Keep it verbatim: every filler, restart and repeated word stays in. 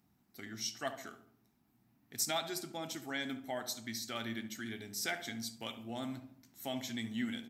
So your structure. It's not just a bunch of random parts to be studied and treated in sections, but one functioning unit.